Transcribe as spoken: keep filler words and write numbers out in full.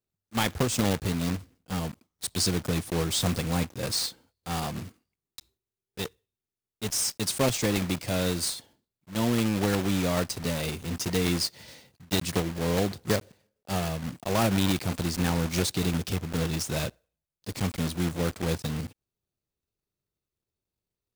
my personal opinion, uh, specifically for something like this, um, it, it's it's frustrating because knowing where we are today in today's digital world, yep. um, a lot of media companies now are just getting the capabilities that the companies we've worked with and